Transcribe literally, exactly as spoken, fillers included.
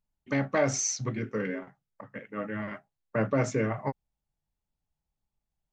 pepes begitu ya, pakai dodol pepes ya.